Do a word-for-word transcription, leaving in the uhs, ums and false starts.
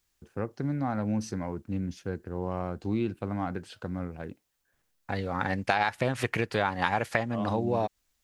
اتفرجت منه على موسم أو اتنين مش فاكر، هو طويل فأنا ما قدرتش أكمله الحقيقة. أيوه، أنت فاهم فكرته يعني، عارف فاهم إن آه، هو